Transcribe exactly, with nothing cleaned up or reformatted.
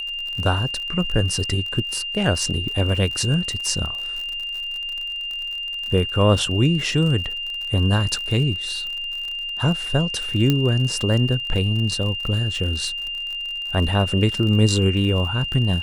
that propensity could scarcely ever exert itself, because we should, in that case, have felt few and slender pains or pleasures, and have little misery or happiness.